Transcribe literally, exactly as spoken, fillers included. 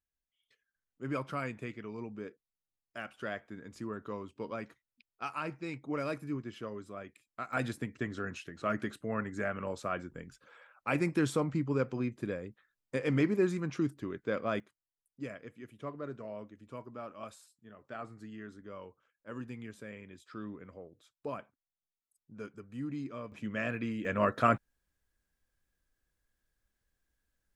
maybe I'll try and take it a little bit abstract and, and see where it goes. But like, I, I think what I like to do with the show is like, I, I just think things are interesting. So I like to explore and examine all sides of things. I think there's some people that believe today, and, and maybe there's even truth to it, that like, yeah, if, if you talk about a dog, if you talk about us, you know, thousands of years ago, everything you're saying is true and holds. But the, the beauty of humanity and our content